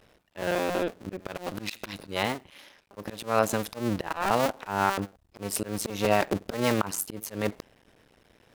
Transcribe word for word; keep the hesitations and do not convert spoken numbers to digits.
uh, vypadalo to špatně. Pokračovala jsem v tom dál a myslím si, že úplně mastit se mi